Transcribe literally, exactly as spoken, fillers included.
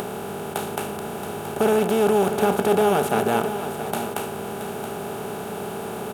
farar gero ta fi ta dawa tsada